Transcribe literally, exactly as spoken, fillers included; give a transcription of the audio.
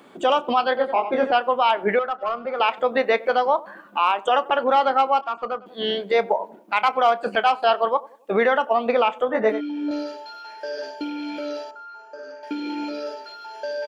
চলো তোমাদেরকে সবকিছু শেয়ার করবো, আর ভিডিওটা প্রথম থেকে লাস্ট অব্দি দেখতে থাকো। আর চড়ক পাড়ে ঘোরাও দেখাবো, তার সাথে যে কাটা পোড়া হচ্ছে সেটাও শেয়ার করবো। তো ভিডিওটা প্রথম থেকে লাস্ট অব্দি দেখে